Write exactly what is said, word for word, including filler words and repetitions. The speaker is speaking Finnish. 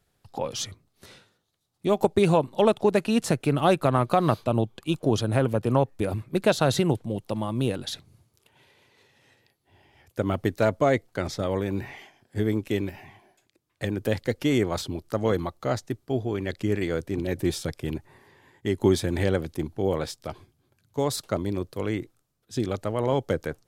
koisi. Jouko Piho, olet kuitenkin itsekin aikanaan kannattanut ikuisen helvetin oppia. Mikä sai sinut muuttamaan mielesi? Tämä pitää paikkansa. Olin hyvinkin, en nyt ehkä kiivas, mutta voimakkaasti puhuin ja kirjoitin netissäkin ikuisen helvetin puolesta, koska minut oli sillä tavalla opetettu.